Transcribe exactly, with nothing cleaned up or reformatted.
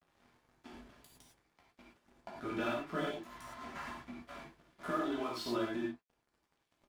Go down to print. Currently what's selected